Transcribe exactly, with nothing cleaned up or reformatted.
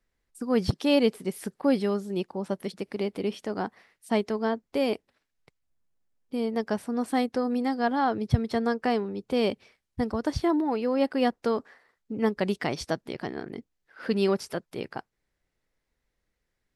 すごい時系列ですっごい上手に考察してくれてる人が、サイトがあって、で、なんかそのサイトを見ながら、めちゃめちゃ何回も見て、なんか私はもうようやくやっと、なんか理解したっていう感じなのね。腑に落ちたっていうか。